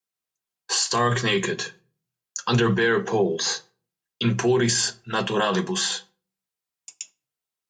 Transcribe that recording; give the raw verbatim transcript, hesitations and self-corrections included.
Stark naked, under bare poles, in podis naturalibus.